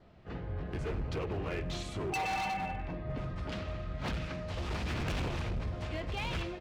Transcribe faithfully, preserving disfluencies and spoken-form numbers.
is a double-edged sword. Good game!